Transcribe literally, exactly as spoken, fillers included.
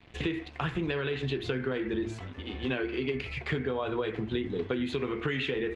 fifty, I think their relationship's so great that it's, you know, it, it could go either way completely, but you sort of appreciate it